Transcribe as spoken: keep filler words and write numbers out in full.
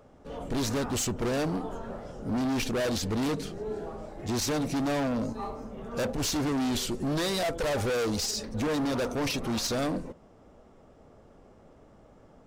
Presidente do Supremo, o ministro Aires Brito, dizendo que não é possível isso nem através de uma emenda à Constituição.